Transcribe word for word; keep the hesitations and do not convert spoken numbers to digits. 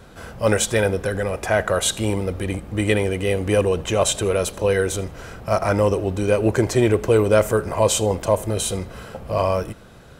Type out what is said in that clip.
understanding that they're going to attack our scheme in the be beginning of the game and be able to adjust to it as players. And uh, I know that we'll do that. We'll continue to play with effort and hustle and toughness. And uh,